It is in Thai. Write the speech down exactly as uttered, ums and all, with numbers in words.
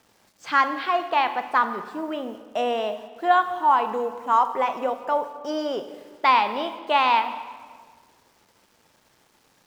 ฉันให้แกประจำอยู่ที่วิง A เพื่อคอยดูพร็อพและยกเก้าอี้แต่นี่แก